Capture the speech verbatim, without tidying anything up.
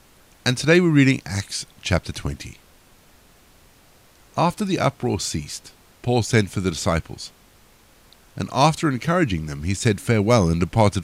and today we're reading Acts chapter twenty. After the uproar ceased, Paul sent for the disciples, and after encouraging them, he said farewell and departed